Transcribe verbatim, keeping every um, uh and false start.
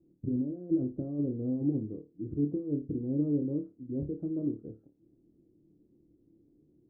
Primer adelantado del Nuevo Mundo, disfruto del primero de los viajes andaluces.